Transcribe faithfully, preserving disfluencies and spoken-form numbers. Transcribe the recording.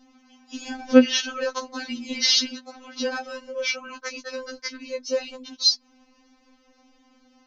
Imvura ishobora kugwa ari nyinshi ku buryo abantu bashobora kwikanga ko ibihe byahindutse.